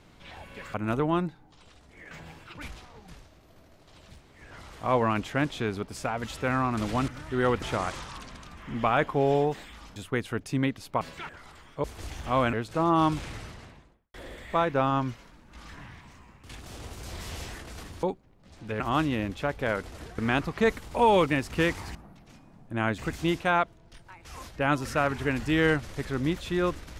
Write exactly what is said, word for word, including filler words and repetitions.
Got another one. Oh, we're on trenches with the Savage Theron and the one. Here we are with the shot. Bye, Cole. Just waits for a teammate to spot. Oh, oh, and there's Dom. Bye, Dom. Oh, there's Anya in checkout. The mantle kick. Oh, nice kick. And now he's quick kneecap. Downs the Savage Grenadier. Picks her meat shield.